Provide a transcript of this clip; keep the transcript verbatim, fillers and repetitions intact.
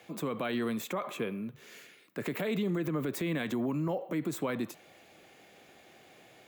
to obey your instruction, the circadian rhythm of a teenager will not be persuaded to